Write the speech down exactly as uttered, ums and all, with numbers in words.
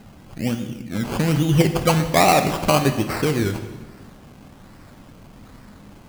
When, as soon as you hit twenty-five, it's time to get serious.